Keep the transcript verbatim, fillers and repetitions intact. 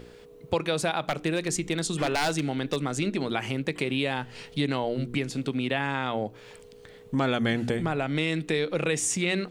Porque, o sea, a partir de que sí tiene sus baladas y momentos más íntimos, la gente quería, you know, un Pienso en tu mirada o... Malamente. Malamente. Recién